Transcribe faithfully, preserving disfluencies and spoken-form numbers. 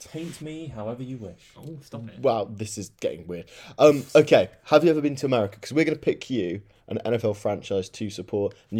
Taint me however you wish. Oh, stop it. Wow, this is getting weird. Um, okay, have you ever been to America? Because we're going to pick you an N F L franchise to support.